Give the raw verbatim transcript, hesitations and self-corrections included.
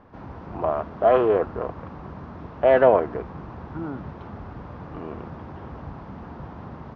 maka itu eroidik. Hmm.